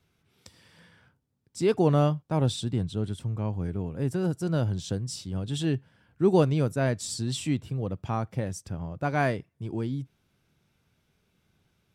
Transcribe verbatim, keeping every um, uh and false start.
结果呢，到了十点之后就冲高回落了。哎，这个真的很神奇哦。就是如果你有在持续听我的 podcast 哦，大概你唯一